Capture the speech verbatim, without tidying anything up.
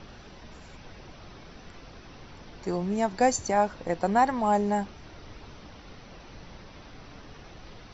Ты у меня в гостях, это нормально.